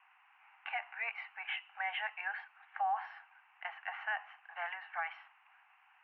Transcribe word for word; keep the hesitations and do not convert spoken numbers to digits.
Cap rates, which measure yields, falls as assets values rise.